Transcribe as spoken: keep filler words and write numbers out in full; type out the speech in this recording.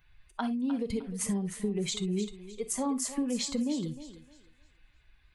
I knew that it would sound foolish to you. It sounds foolish to me.